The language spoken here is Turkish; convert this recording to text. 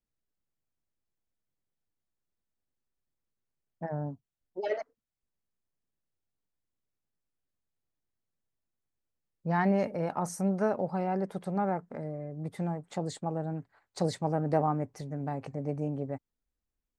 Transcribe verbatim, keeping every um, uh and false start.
Evet. Yani e, aslında o hayale tutunarak e, bütün o çalışmaların çalışmalarını devam ettirdim belki de dediğin gibi.